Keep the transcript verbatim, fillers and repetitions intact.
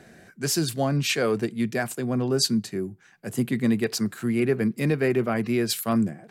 This is one show that you definitely want to listen to. I think you're going to get some creative and innovative ideas from that.